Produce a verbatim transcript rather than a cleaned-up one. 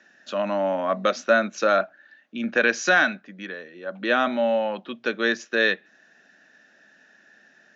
sono abbastanza interessanti, direi. Abbiamo tutte queste